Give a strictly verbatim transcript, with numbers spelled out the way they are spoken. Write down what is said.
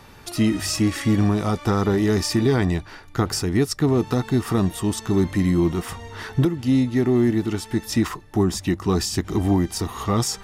Все фильмы Аттара и о селяне, как советского, так и французского периодов. Другие герои ретроспектив – польский классик Войцех Хас,